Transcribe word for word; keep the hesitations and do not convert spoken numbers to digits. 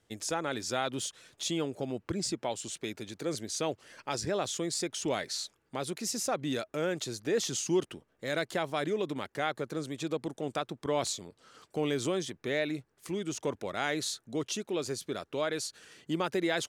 Os analisados tinham como principal suspeita de transmissão as relações sexuais. Mas o que se sabia antes deste surto era que a varíola do macaco é transmitida por contato próximo, com lesões de pele, fluidos corporais, gotículas respiratórias e materiais